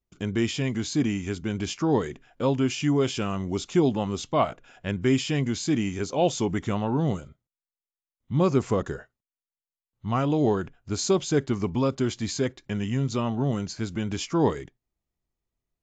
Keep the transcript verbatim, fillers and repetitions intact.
and Baishangu City has been destroyed. Elder Shuesham was killed on the spot, and Baishangu City has also become a ruin. Motherfucker. My lord, the subsect of the bloodthirsty sect in the Yunzom ruins has been destroyed.